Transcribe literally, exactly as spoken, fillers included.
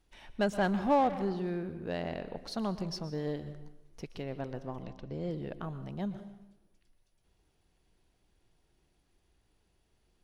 Men sen har vi ju eh, också någonting som vi tycker är väldigt vanligt, och det är ju andningen.